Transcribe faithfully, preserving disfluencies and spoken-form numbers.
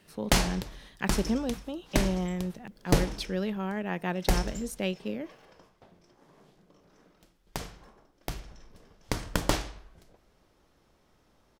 full time. I took him with me, and I worked really hard. I got a job at his daycare.